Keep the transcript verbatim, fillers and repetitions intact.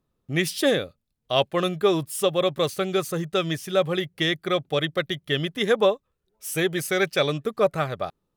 ନିଶ୍ଚୟ! ଆପଣଙ୍କ ଉତ୍ସବର ପ୍ରସଙ୍ଗ ସହିତ ମିଶିଲା ଭଳି କେକ୍‌ର ପରିପାଟୀ କେମିତି ହେବ, ସେ ବିଷୟରେ ଚାଲନ୍ତୁ କଥା ହେବା।